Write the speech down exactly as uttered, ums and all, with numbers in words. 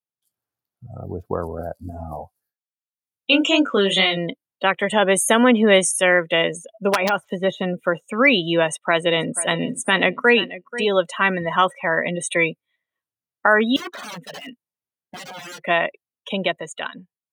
uh, with where we're at now. In conclusion, Doctor Tubb is someone who has served as the White House physician for three U S presidents, presidents and spent a great, spent a great deal of time in the healthcare industry. Are you confident that America can get this done?